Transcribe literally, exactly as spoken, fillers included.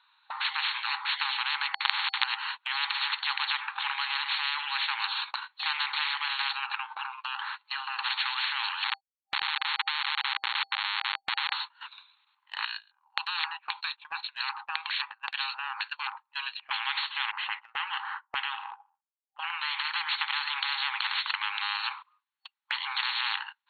Şüphesiz aldıktan sonra emekli olduktan yöneticilik yapacak bir konuma gelip şeye ulaşamazsın. Senden tecrübeliler zaten o kurumda yıllardır çalışıyorlar. O da hani çok da içime siniyor. Artık ben bu şekilde biraz devam edip artık yönetici olmak istiyorum bir şekilde ama hani onunla ilgili de işte biraz İngilizce mi geliştirmem lazım? Bir İngilizce